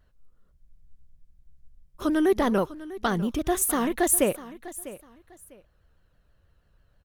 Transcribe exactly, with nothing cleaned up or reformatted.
খনলৈ টানক। পানীত এটা শ্বাৰ্ক আছে।